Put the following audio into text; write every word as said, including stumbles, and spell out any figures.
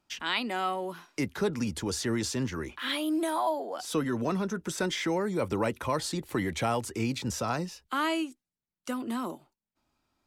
I know. It could lead to a serious injury. I know. So you're one hundred percent sure you have the right car seat for your child's age and size? I don't know.